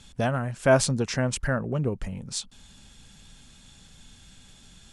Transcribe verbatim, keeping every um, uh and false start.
Then I fastened the transparent window panes.